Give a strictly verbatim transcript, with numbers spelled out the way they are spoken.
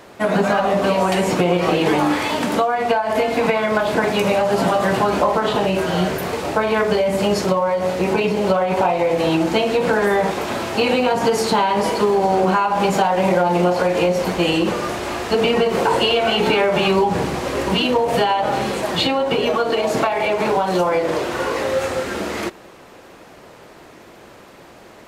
Of the Son and the Holy Spirit, amen. Lord God, thank you very much for giving us this wonderful opportunity, for your blessings, Lord. We praise and glorify your name. Thank you for giving us this chance to have Miz Sara Hieronymus, our guest today, to be with A M A Fairview. We hope that she would be able to inspire everyone, Lord.